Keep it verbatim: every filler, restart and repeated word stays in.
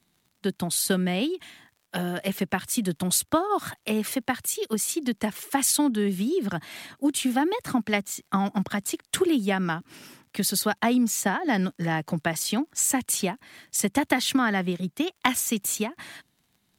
de ton sommeil, euh, elle fait partie de ton sport, elle fait partie aussi de ta façon de vivre, où tu vas mettre en, plati- en, en pratique tous les yamas, que ce soit ahimsa, la, la compassion, satya, cet attachement à la vérité, assetya,